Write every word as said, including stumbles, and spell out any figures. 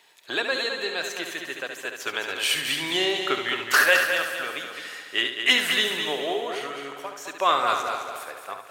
La Mayenne démasquée fait étape cette semaine à Juvigné, commune très bien fleurie. Et Evelyne Moreau, je crois que c'est pas un hasard en fait. Hein.